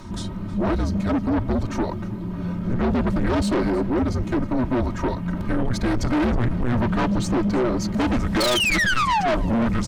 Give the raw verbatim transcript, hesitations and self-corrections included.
Why doesn't Caterpillar build a truck? They build everything else I have. Why doesn't Caterpillar build a truck? Here we stand today, we, we have accomplished that task. Look at the guy, we're just